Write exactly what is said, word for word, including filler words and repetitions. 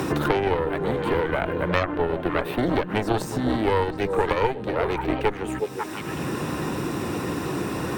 très euh, Annick, la, la mère de, de ma fille, mais aussi euh, des collègues avec lesquels je suis